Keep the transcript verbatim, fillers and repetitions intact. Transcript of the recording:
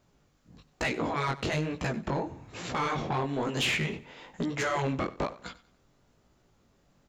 Teck Whye King Temple, Fa Hua Monastery and Jurong Bird Park.